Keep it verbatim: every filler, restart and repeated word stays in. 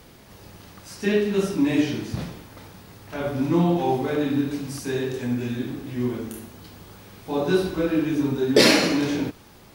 Stateless nations have no or very little say in the U N. For this very reason, the United Nations